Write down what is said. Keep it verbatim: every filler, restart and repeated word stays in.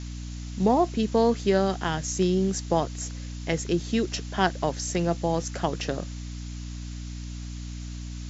More people here are seeing sports as a huge part of Singapore's culture.